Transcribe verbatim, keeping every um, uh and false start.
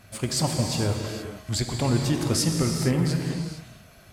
Afrique sans frontières. Nous écoutons le titre Simple Things